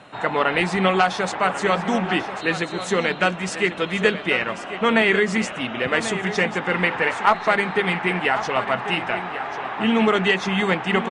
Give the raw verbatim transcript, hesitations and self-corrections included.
Camoranesi non lascia spazio a dubbi, l'esecuzione dal dischetto di Del Piero non è irresistibile ma è sufficiente per mettere apparentemente in ghiaccio la partita. Il numero dieci juventino